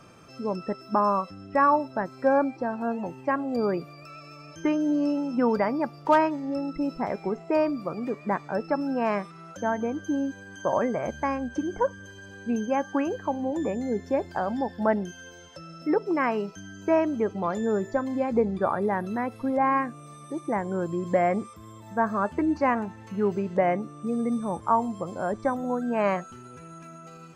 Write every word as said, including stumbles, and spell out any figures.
gồm thịt bò, rau và cơm cho hơn một trăm người. Tuy nhiên, dù đã nhập quan nhưng thi thể của Xem vẫn được đặt ở trong nhà cho đến khi tổ lễ tang chính thức, vì gia quyến không muốn để người chết ở một mình. Lúc này, Xem được mọi người trong gia đình gọi là Makula, tức là người bị bệnh, và họ tin rằng dù bị bệnh nhưng linh hồn ông vẫn ở trong ngôi nhà.